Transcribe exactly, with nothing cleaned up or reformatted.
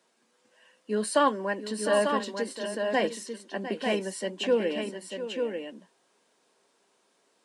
Your son went to serve at a distant place and became a centurion.